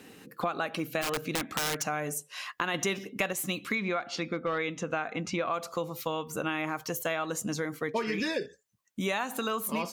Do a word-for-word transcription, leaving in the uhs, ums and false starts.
quite likely fail if you don't prioritize. And I did get a sneak preview, actually, Gregory, into that, into your article for Forbes. And I have to say our listeners are in for a treat. Oh, you did? Yes, a little sneak awesome.